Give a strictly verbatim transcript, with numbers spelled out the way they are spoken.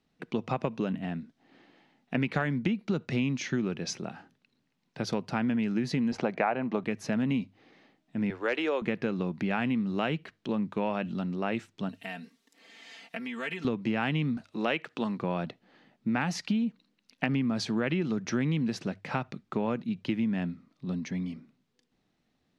blo papa blan em. Emi karim big bla pain trulo disla. Tas all time emi losing this la gaden blo Gethsemane. Emi ready all get the lo bianim like blon God lan life blon em. Emi ready lo bianim like blon God. Maski emi mas ready lo dringim this la cup God I give him em lon dringim.